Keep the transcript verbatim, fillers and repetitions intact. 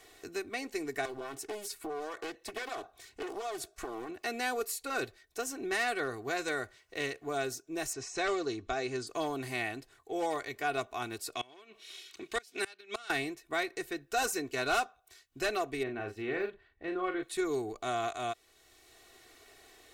The main thing the guy wants is for it to get up. It was prone, and now it stood. It doesn't matter whether it was necessarily by his own hand or it got up on its own. The person had in mind, right, if it doesn't get up, then I'll be a Nazir in order to uh, uh,